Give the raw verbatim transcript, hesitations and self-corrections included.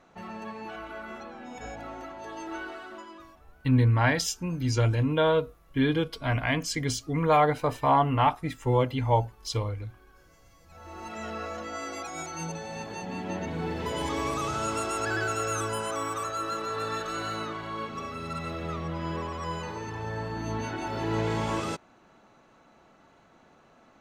In den meisten dieser Länder bildet ein einziges Umlageverfahren nach wie vor die Hauptsäule.